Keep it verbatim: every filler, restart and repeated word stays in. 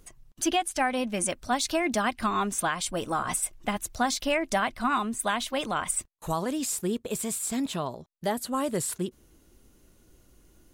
To get started, visit plushcare.com slash weight loss. That's plushcare.com slash weight loss. Quality sleep is essential. That's why the Sleep